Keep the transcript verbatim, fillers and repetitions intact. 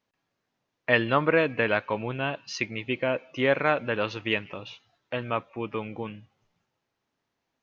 El nombre de la comuna significa "tierra de los vientos" en mapudungún.